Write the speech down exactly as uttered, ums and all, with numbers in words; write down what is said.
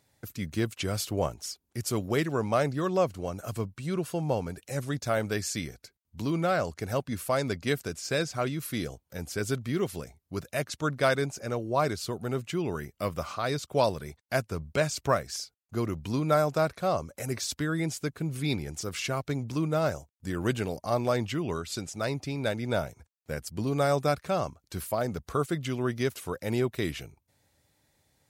If you give just once, it's a way to remind your loved one of a beautiful moment every time they see it. Blue Nile can help you find the gift that says how you feel and says it beautifully, with expert guidance and a wide assortment of jewelry of the highest quality at the best price. Go to Blue Nile dot com and experience the convenience of shopping Blue Nile, the original online jeweler since nineteen ninety-nine. That's Blue Nile dot com to find the perfect jewelry gift for any occasion.